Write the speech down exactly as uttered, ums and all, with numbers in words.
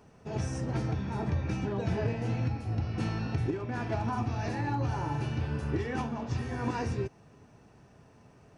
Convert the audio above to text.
Eu me agarrava a ela, eu não tinha mais